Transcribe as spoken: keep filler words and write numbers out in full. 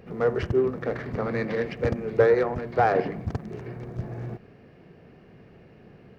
from every school in the country coming in here and spending a day on advising.